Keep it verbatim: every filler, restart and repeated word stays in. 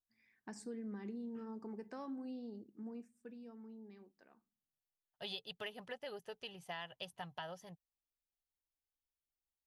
azul marino, como que todo muy, muy frío, muy neutro. Oye, y por ejemplo, ¿te gusta utilizar estampados en...